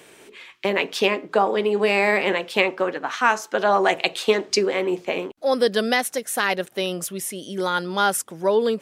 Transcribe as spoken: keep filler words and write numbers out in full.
and I can't go anywhere, and I can't go to the hospital. Like, I can't do anything. On the domestic side of things, we see Elon Musk rolling